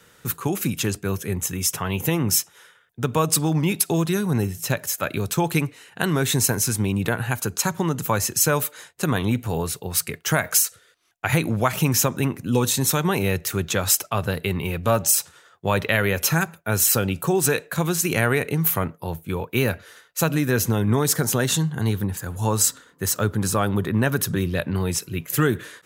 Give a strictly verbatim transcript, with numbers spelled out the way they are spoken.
with cool features built into these tiny things. The buds will mute audio when they detect that you're talking, and motion sensors mean you don't have to tap on the device itself to manually pause or skip tracks. I hate whacking something lodged inside my ear to adjust other in-ear buds. Wide area tap, as Sony calls it, covers the area in front of your ear. Sadly, there's no noise cancellation, and even if there was, this open design would inevitably let noise leak through.